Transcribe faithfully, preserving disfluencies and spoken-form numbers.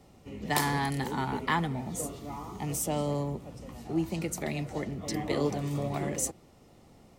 than uh, animals. And so we think it's very important to build a more